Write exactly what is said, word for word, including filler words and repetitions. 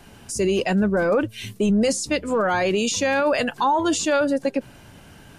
City and the Road, the Misfit Variety Show, and all the shows that they could